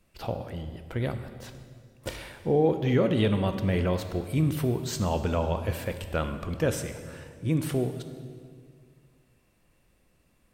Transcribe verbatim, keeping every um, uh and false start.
ta i programmet. Och du gör det genom att mejla oss på info snabel-a effekten punkt se. Info